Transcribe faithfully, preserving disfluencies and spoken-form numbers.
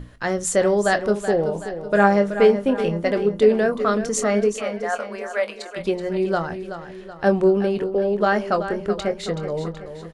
I have said all that before, but I have been thinking that it would do no harm to say it again now that we are ready to begin the new life, and will need all thy help and protection, Lord.